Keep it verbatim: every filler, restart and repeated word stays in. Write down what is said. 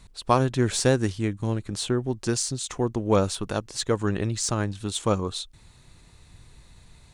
Spotted Deer said that he had gone a considerable distance toward the west without discovering any signs of his foes.